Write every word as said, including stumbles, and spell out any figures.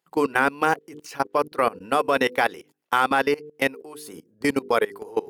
को नाममा इच्छापत्र नबनेकाले आमाले एनओसी दिनुपरेको हो।